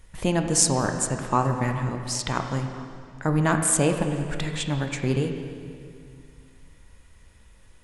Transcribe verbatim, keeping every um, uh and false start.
"Nothing of the sort," said Father Van Hove stoutly. "Are we not safe under the protection of our treaty?"